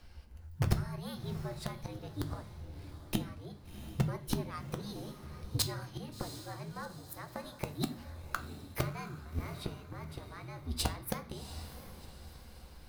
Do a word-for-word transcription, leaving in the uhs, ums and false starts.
મારી હિંમત થઈ રહી હોય ત્યારે મધ્યરાત્રિએ જાહેર પરિવહનમાં મુસાફરી કરી નાના નાના શહેરમાં જવાના વિચાર સાથે